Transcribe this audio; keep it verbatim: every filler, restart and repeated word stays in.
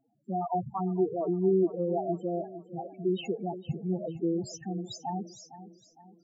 Yeah, or find it like rude or whatever, like they should like treat me like this kind of stuff.